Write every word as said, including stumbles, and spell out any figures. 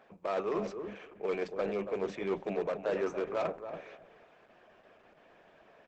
Battles, o en español conocido como batallas de rap.